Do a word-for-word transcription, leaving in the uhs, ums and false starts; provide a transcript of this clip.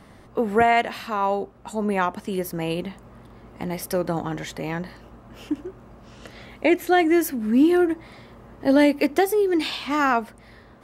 read how homeopathy is made, and I still don't understand. It's like this weird, like, it doesn't even have